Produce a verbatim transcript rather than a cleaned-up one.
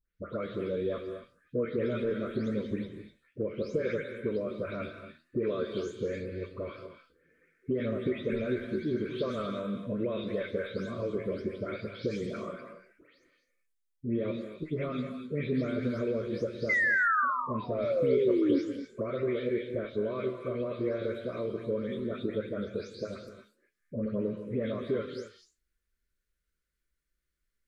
kaikille ja oikein lämpimästi minunkin tuosta tervetuloa tähän tilaisuuteen, joka hienona pitkänä yhdyssanana on, on Lammin järjestämä auditointipäätösseminaari. Ja ihan ensimmäisenä haluaisin tässä antaa kiitokset Karville erittäin laadukkaan Lammin järjestä auditoinnin läpivetämisestä. On ollut hienoa työtä.